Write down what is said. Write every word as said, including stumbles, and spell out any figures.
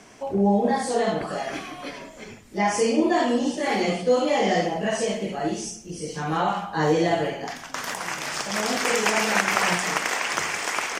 hubo una sola mujer, la segunda ministra en la historia de la democracia de este país, y se llamaba Adela Reta.